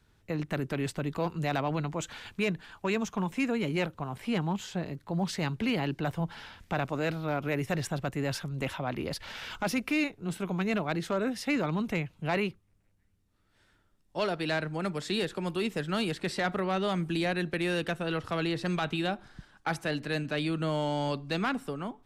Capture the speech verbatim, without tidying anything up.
el territorio histórico de Álava. Bueno, pues bien, hoy hemos conocido y ayer conocíamos eh, cómo se amplía el plazo para poder realizar estas batidas de jabalíes. Así que nuestro compañero Gary Suárez se ha ido al monte. Gary. Hola Pilar, bueno pues sí, es como tú dices, ¿no? Y es que se ha aprobado ampliar el periodo de caza de los jabalíes en batida hasta el treinta y uno de marzo, ¿no?